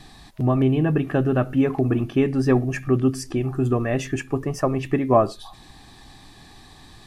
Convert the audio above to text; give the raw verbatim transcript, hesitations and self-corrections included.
Uma menina brincando na pia com brinquedos e alguns produtos químicos domésticos potencialmente perigosos.